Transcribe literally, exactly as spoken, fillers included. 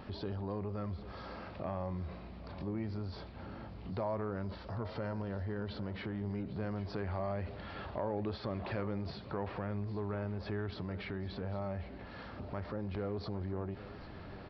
You say hello to them. Um, Louise's daughter and her family are here, so make sure you meet them and say hi. Our oldest son Kevin's girlfriend Loren is here, so make sure you say hi. My friend Joe, some of you already